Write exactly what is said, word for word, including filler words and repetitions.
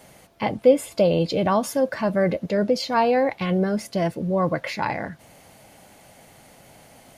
At this stage it also covered Derbyshire and most of Warwickshire.